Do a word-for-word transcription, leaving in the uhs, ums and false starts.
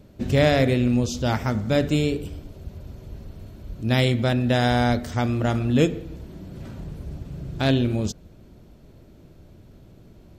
karil mustahabbati ในบรรดาคำรำลึกอัลมุ